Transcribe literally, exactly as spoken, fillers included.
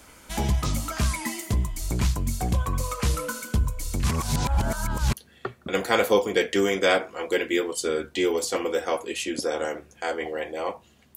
And I'm kind of hoping that doing that, I'm going to be able to deal with some of the health issues that I'm having right now.